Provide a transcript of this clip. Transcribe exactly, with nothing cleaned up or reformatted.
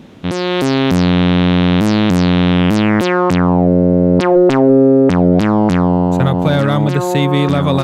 So now play around with the C V level.